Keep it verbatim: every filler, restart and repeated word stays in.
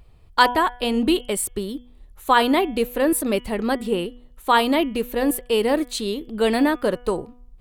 आता एन बी S P finite difference मेथडमध्ये finite difference एररची गणना करतो.